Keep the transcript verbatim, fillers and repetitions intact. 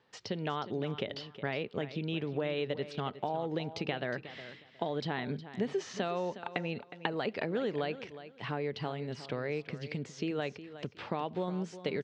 to not to link, not it, link it, right? Like right? you need like a way that it's not all linked together, together all the time. All the time. This is so, this is so I, mean, I mean, I like, I really like, like how you're telling this story because you can see like the problems that you're